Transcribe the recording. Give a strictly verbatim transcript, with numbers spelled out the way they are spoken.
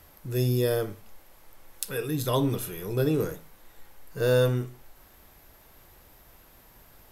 the um, at least on the field anyway. Um,